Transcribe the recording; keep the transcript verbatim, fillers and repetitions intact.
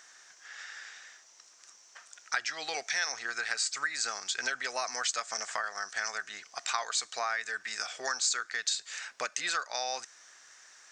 I drew a little panel here that has three zones, and there'd be a lot more stuff on a fire alarm panel. There'd be a power supply, there'd be the horn circuits, but these are all